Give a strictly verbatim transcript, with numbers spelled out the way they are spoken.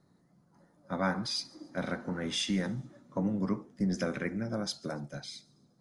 Abans es reconeixien com un grup dins del regne de les plantes.